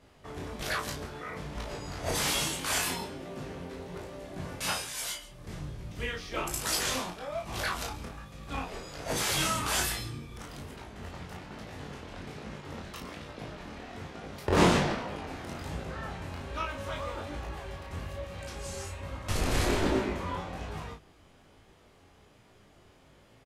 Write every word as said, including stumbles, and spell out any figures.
Clear shot.